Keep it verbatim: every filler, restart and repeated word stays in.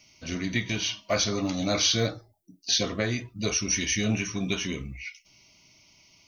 jurídiques passa a denominar-se Servei d'Associacions i Fundacions.